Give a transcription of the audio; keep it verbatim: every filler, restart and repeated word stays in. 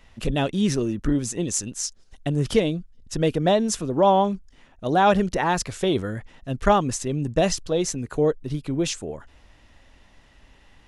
can now easily prove his innocence, and the king, to make amends for the wrong, allowed him to ask a favor and promised him the best place in the court that he could wish for.